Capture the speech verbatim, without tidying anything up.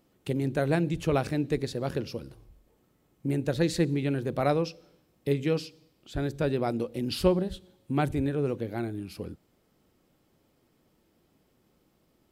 que mientras le han dicho a la gente que se baje el sueldo, mientras hay seis millones de parados, ellos se han estado llevando en sobres más dinero de lo que ganan en sueldo.